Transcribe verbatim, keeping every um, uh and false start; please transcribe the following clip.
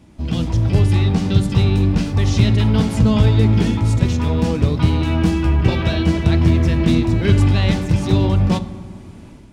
Und Großindustrie bescherten uns neue Kriegstechnologie. Bomben, Raketen mit Höchstpräzision.